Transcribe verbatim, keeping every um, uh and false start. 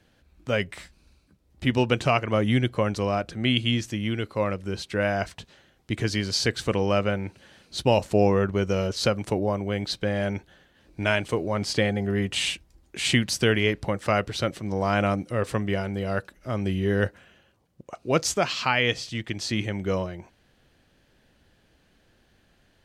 like people have been talking about unicorns a lot. To me, he's the unicorn of this draft because he's a six foot eleven small forward with a seven foot one wingspan, nine foot one standing reach, shoots thirty-eight point five percent from the line on or from beyond the arc on the year. What's the highest you can see him going?